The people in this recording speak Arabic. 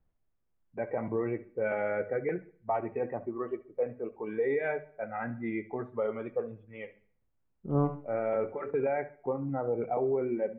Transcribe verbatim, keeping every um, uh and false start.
ده كان بروجكت كاجل. بعد كده كان في بروجكت تاني في الكليه، كان عندي كورس بايوميديكال انجينيرنج. اه. الكورس ده كنا بالاول